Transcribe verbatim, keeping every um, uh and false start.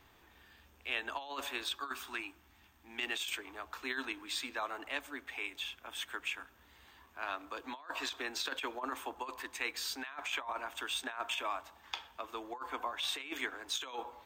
and all of his earthly ministry. Now, clearly, we see that on every page of Scripture. Um, but Mark has been such a wonderful book to take snapshot after snapshot of the work of our Savior. And so